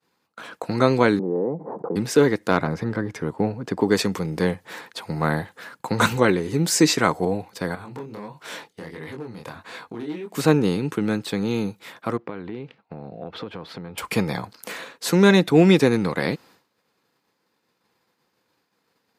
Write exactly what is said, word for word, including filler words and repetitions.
건강관리에 더 힘써야겠다라는 생각이 들고, 듣고 계신 분들 정말 건강관리에 힘쓰시라고 제가 한 번 더 이야기를 해봅니다. 우리 일구사님 불면증이 하루빨리 어, 없어졌으면 좋겠네요. 숙면에 도움이 되는 노래